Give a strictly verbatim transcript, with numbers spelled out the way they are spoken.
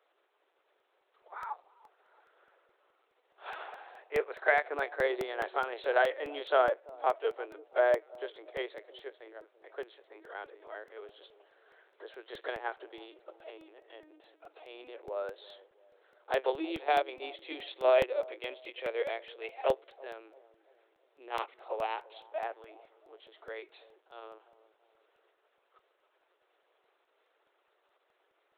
Wow. It was cracking like crazy, and I finally said, I, and you saw it popped up in the bag just in case I could shift things around. I couldn't shift things around anywhere. It was just, this was just going to have to be a pain, and a pain it was. I believe having these two slide up against each other actually helped them not collapse badly, which is great. Uh,